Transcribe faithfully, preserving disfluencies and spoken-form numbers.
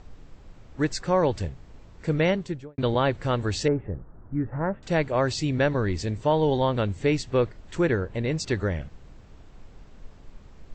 Ritz-Carlton. Command to join the live conversation. Use hashtag R C Memories and follow along on Facebook, Twitter, and Instagram.